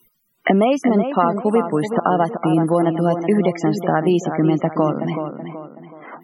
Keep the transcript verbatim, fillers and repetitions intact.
Amazement Park-huvipuisto avattiin vuonna tuhatyhdeksänsataaviisikymmentäkolme.